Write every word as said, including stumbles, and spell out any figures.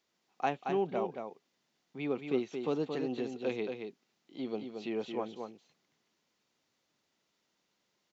I have no doubt we will face further challenges ahead, even serious ones.